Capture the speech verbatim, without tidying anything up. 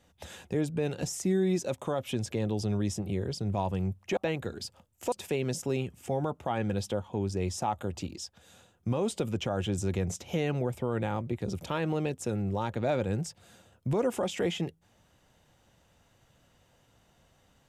There's been a series of corruption scandals in recent years involving bankers, most famously former Prime Minister Jose Socrates. Most of the charges against him were thrown out because of time limits and lack of evidence. Voter frustration